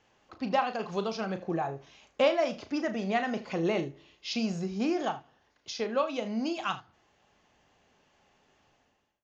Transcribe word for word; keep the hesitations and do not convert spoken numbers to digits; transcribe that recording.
הקפידה רק על כבודו של המקולל, אלא הקפידה בעניין המקלל, שהזהירה שלא יניע